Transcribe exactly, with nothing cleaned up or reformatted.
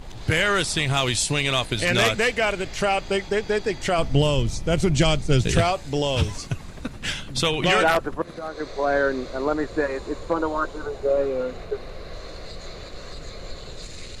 embarrassing how he's swinging off his and nuts. And they, they got it that Trout, they, they, they think Trout blows. That's what John says. Trout blows. So you're out the first soccer player, and, and let me say, it, it's fun to watch every day. Uh,